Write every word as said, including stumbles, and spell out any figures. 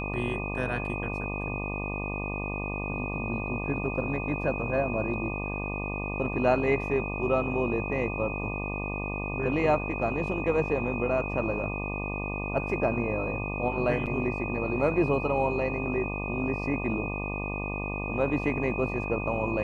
भी तैराकी कर सकते हैं। बिल्कुल बिल्कुल, फिर तो करने की इच्छा तो है हमारी भी, पर फिलहाल एक से पूरा अनुभव लेते हैं एक बार तो। चलिए, आपकी कहानी सुन के वैसे हमें बड़ा अच्छा लगा, अच्छी कहानी है ऑनलाइन इंग्लिश सीखने वाली। मैं भी सोच रहा हूँ ऑनलाइन इंग्लिश इंग्लिश सीख लूँ, तो मैं भी सीखने की कोशिश करता हूँ ऑनलाइन।